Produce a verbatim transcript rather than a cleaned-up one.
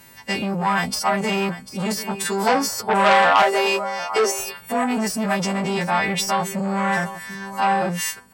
that you want? Are they useful tools, or are they, is forming this new identity about yourself more of